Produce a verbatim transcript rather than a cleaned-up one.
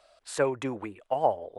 So do we all.